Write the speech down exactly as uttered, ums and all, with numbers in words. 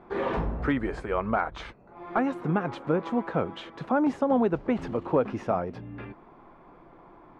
Previously on Match. I asked the Match virtual coach to find me someone with a bit of a quirky side.